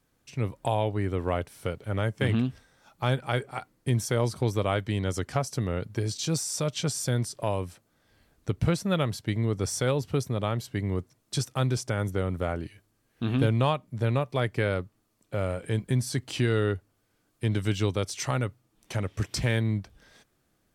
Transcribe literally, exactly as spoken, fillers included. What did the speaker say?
of are we the right fit? And I think mm-hmm. I, I, I in sales calls that I've been as a customer, there's just such a sense of the person that I'm speaking with, the salesperson that I'm speaking with, just understands their own value. Mm-hmm. They're not they're not like a uh, an insecure individual that's trying to kind of pretend